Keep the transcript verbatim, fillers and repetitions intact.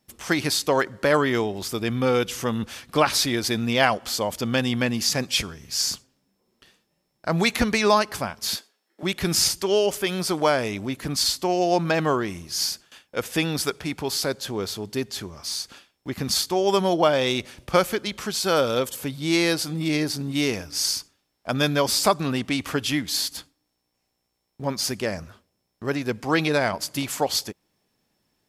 prehistoric burials that emerged from glaciers in the Alps after many, many centuries. And we can be like that. We can store things away. We can store memories of things that people said to us or did to us. We can store them away, perfectly preserved for years and years and years. And then they'll suddenly be produced once again, ready to bring it out, defrost it,